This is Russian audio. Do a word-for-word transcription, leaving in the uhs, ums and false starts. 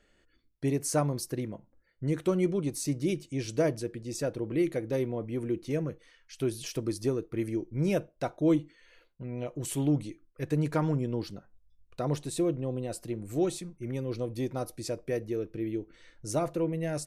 перед самым стримом. Никто не будет сидеть и ждать за пятьдесят рублей, когда ему объявлю темы, что, чтобы сделать превью. Нет такой услуги. Это никому не нужно. Потому что сегодня у меня стрим в восемь, и мне нужно в девятнадцать пятьдесят пять делать превью. Завтра у меня